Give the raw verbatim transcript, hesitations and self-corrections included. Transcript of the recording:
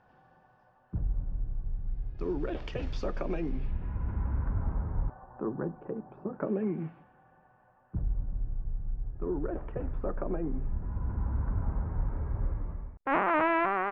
The red capes are coming. The red capes are coming. The red capes are coming.